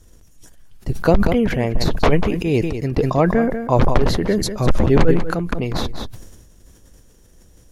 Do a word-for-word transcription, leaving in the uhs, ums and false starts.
The company ranks twenty-eighth in the order of precedence of livery companies.